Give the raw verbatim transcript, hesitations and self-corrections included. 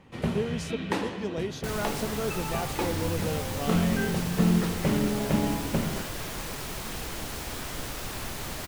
There's some manipulation around some of those, and that's where a little bit of my